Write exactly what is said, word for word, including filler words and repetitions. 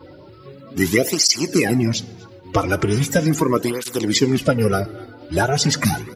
Desde hace siete años, para la periodista de informativos de Televisión Española, Lara Siscar.